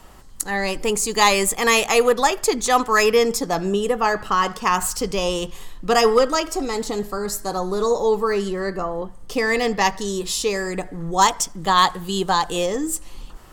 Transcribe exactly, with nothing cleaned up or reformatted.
All right. Thanks, you guys. And I, I would like to jump right into the meat of our podcast today, but I would like to mention first that a little over a year ago, Karen and Becky shared what Got Viva is